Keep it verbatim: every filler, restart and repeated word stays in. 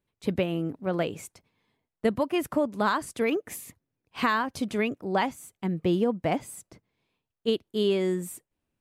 to being released. The book is called Last Drinks, How to Drink Less and Be Your Best. It is